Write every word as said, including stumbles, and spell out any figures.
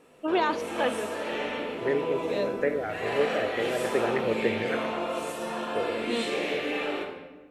तो भी आस्था जो बिल्कुल, है। सही बात है, होता है, कई बार ऐसे गाने होते हैं ना, तो हुँ।